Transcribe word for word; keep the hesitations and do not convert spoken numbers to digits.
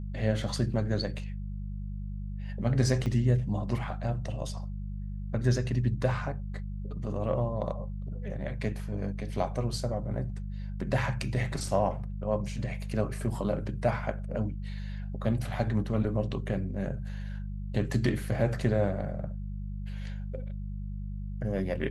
هي شخصية ماجدة زكي. ماجدة زكي ديت مهدور حقها بطريقة صعبة. ماجدة زكي دي بتضحك بطريقة، يعني كانت في كانت في العطار والسبع بنات. بتضحك ضحك صعب، اللي هو مش ضحك كده وإفيه وخلاص، بتضحك قوي. وكانت في الحاج متولي برضو، كان كانت بتدي إفيهات كده، آه، يعني